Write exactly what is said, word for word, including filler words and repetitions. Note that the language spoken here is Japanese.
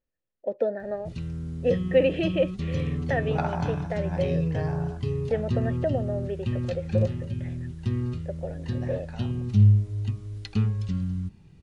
大人のゆっくり旅にぴったりというか、地元の人ものんびりそこで過ごすみたいなところなんで。